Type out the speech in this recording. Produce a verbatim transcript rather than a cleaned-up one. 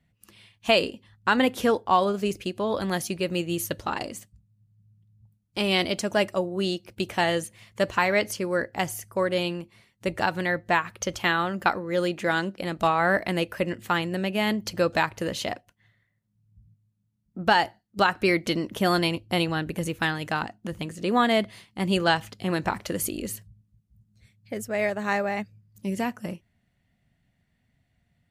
hey, I'm going to kill all of these people unless you give me these supplies. And it took like a week because the pirates who were escorting the governor back to town got really drunk in a bar and they couldn't find them again to go back to the ship. But Blackbeard didn't kill any- anyone because he finally got the things that he wanted, and he left and went back to the seas. His way or the highway. Exactly.